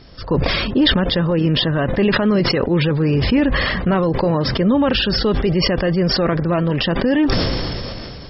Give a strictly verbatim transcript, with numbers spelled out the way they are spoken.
і шмат чаго іншага. Тэлефануйце ў жывы эфір на вулкомаўскі нумар шестьсот пятьдесят один сорок два ноль четыре.